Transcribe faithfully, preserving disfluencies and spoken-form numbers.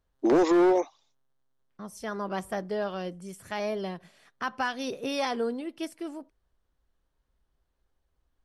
Bonjour. Ancien ambassadeur euh, d'Israël à Paris et à l'ONU. Qu'est-ce que vous